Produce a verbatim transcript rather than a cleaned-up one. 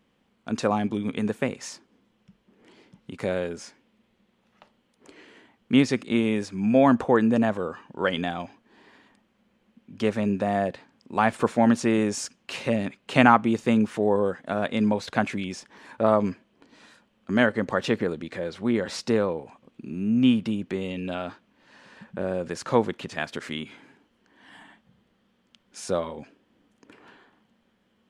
until I'm blue in the face. Because music is more important than ever right now, given that live performances can cannot be a thing for uh, in most countries, um, America in particular, because we are still knee deep in uh, uh, this COVID catastrophe. So